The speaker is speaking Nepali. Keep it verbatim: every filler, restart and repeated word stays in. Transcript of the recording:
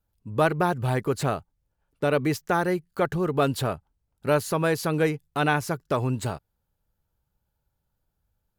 बर्बाद भएको छ तर बिस्तारै कठोर बन्छ र समयसँगै अनासक्त हुन्छ।